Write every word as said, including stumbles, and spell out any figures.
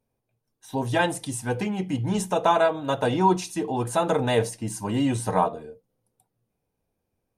Слов'янські святині підніс татарам на тарілочці Олександр Невський своєю зрадою